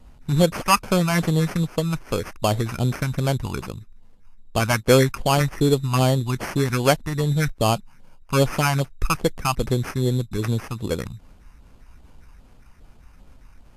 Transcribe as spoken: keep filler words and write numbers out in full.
He had struck her imagination from the first by his unsentimentalism, by that very quietude of mind which she had erected in her thought for a sign of perfect competency in the business of living.